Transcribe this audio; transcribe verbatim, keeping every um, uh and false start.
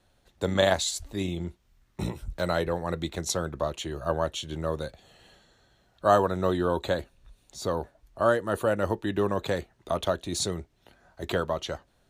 the MASH theme, and I don't want to be concerned about you. I want you to know that, or I want to know you're okay. So, all right, my friend, I hope you're doing okay. I'll talk to you soon. I care about you.